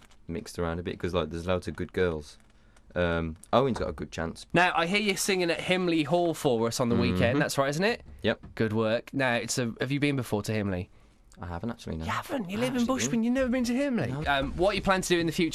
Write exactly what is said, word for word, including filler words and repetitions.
mixed around a bit because like there's loads of good girls. Um, Owen's got a good chance. Now, I hear you singing at Himley Hall for us on the mm-hmm. weekend. That's right, isn't it? Yep. Good work. Now, it's a, have you been before to Himley? I haven't actually, no. You haven't? You I live in Bushman, been. You've never been to Himley? No. Um, what you plan to do in the future?